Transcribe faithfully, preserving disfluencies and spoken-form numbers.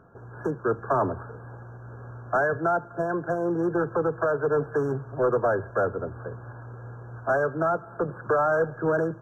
secret promises. I have not campaigned either for the presidency or the vice presidency. I have not subscribed to any